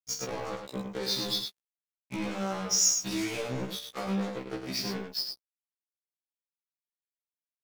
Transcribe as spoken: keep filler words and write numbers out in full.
trabajar con pesos más livianos, hablando de repeticiones.